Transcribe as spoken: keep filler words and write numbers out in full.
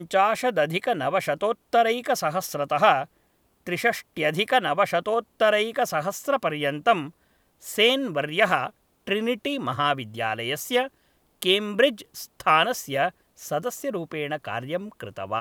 पञ्चाशदधिकनवशतोत्तरैकसहस्रतः त्रिषष्ट्यधिकनवशतोत्तरैकसहस्रपर्यन्तं सेन् वर्यः ट्रिनिटीमहाविद्यालयस्य केम्ब्रिड्ज् स्थानस्य सदस्यरूपेण कार्यं कृतवान्।